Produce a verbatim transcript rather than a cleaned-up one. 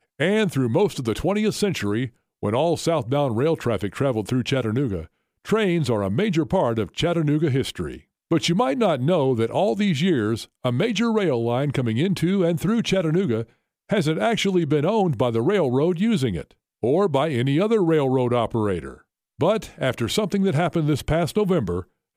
And through most of the twentieth century, when all southbound rail traffic traveled through Chattanooga, trains are a major part of Chattanooga history. But you might not know that all these years, a major rail line coming into and through Chattanooga hasn't actually been owned by the railroad using it, or by any other railroad operator. But after something that happened this past November,